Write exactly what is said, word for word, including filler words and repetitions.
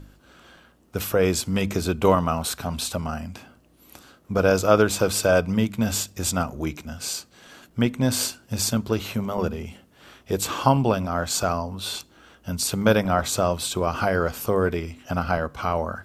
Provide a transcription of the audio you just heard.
The phrase meek as a dormouse comes to mind. But as others have said, meekness is not weakness. Meekness is simply humility. It's humbling ourselves and submitting ourselves to a higher authority and a higher power.